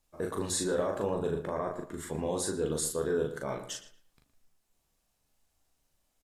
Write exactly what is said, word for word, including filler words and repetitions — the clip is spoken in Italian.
È considerata una delle parate più famose della storia del calcio.